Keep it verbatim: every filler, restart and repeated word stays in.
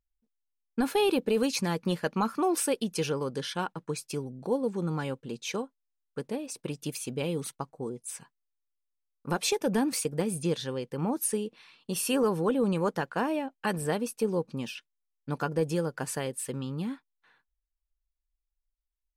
Но Фейри привычно от них отмахнулся и, тяжело дыша, опустил голову на мое плечо, пытаясь прийти в себя и успокоиться. Вообще-то Дан всегда сдерживает эмоции, и сила воли у него такая, от зависти лопнешь. Но когда дело касается меня...